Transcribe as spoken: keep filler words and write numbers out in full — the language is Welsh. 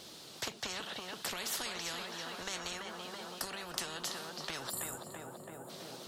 Pupur, croeshoelio, menyw, gwrywdod, buwch.